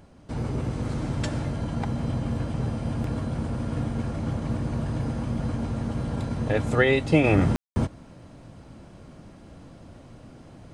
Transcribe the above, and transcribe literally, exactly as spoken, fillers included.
At three eighteen.